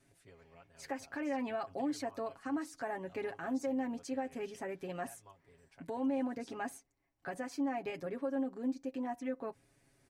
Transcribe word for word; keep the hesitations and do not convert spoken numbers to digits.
しかし彼らには恩赦とハマスから抜ける安全な道が提示されています。亡命もできます。ガザ市内でどれほどの軍事的な圧力を